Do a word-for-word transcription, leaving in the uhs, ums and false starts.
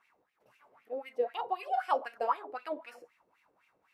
Вот. А поехал тогда, потом